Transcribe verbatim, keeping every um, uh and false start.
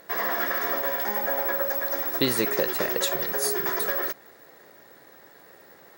Physical attachments.